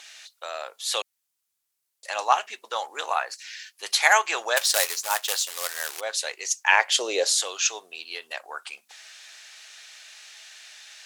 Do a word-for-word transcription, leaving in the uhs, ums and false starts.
uh, so. And a lot of people don't realize the Tarot Guild website is not just an ordinary website. It's actually a social media networking